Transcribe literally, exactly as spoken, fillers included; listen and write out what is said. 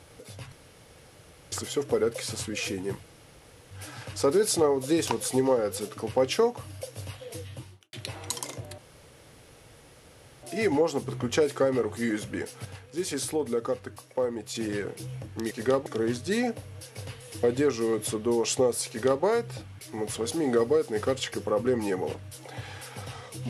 Все в порядке с освещением. Соответственно, вот здесь вот снимается этот колпачок. И можно подключать камеру к ю эс би. Здесь есть слот для карты памяти мегабайт эр эс ди. Поддерживается до шестнадцати гигабайт. Вот с восьми гигабайтной карточкой проблем не было.